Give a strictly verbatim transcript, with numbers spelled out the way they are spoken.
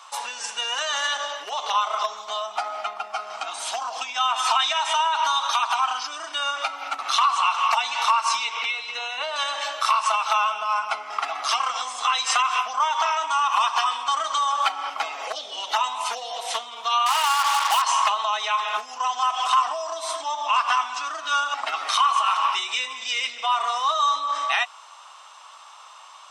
Bizde otar kıldı. Surkuya sayasatı katar жүрді. Қазақтай қасиеттелді қасақана. Қырғыз қайсақ бұратана атандырды. Ол отан соғысында бастан аяқ уралап қар орыс боп атам жүрді. Қазақ деген ел барын